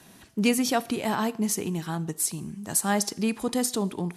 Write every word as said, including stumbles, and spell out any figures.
die sich auf die Ereignisse in Iran beziehen. Das heißt, die Proteste und